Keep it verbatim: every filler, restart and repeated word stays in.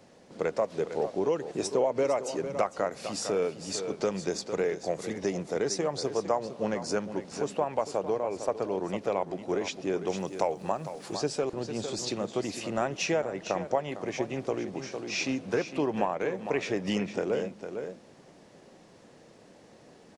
interpretat de procurori. Este o aberație. Dacă ar fi să discutăm despre conflict de interese, eu am să vă dau un exemplu. Fostul ambasador al Statelor Unite la București, domnul Taubman, fusese unul din susținătorii financiari ai campaniei președintelui Bush. Și, drept urmare, președintele